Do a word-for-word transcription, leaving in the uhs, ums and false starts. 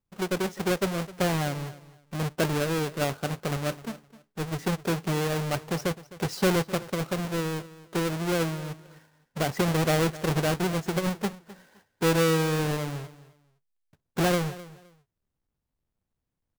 sería como esta mentalidad de trabajar hasta la muerte, porque siento que hay más cosas que solo estar trabajando todo el día y haciendo horas extras gratis básicamente, pero claro,